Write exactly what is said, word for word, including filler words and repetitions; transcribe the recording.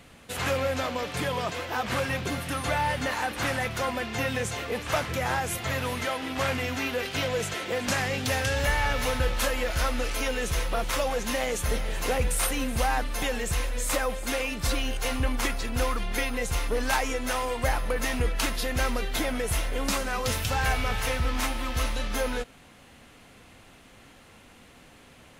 I'm a killer. I bulletproof the ride, now I feel like I'm a dealist. In fucking hospital, Young Money, we the illest. And I ain't gotta lie when I tell you I'm the illest. My flow is nasty, like C Y Phyllis. Self-made G, and them bitches know the business. Relying on rap, but in the kitchen I'm a chemist. And when I was five, my favorite movie was The Gremlins.